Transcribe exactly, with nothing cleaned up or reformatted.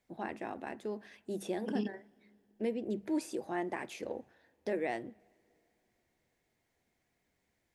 化照吧。就以前可能 maybe 你不喜欢打球的人，